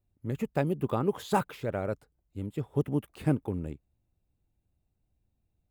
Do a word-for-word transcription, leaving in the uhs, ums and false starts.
مےٚ چھ تمہ دکانُک سخ شرارت ییٚمۍ ژےٚ ہوٚتمت کھین کُننے۔